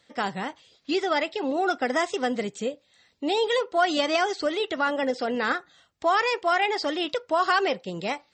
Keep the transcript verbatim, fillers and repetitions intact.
இது வரைக்கும் மூணு கடுதாசி வந்துருச்சு. நீங்களும் போய் எதையாவது சொல்லிட்டு வாங்கன்னு சொன்னா போறேன் போறேன்னு சொல்லிட்டு போகாம இருக்கீங்க.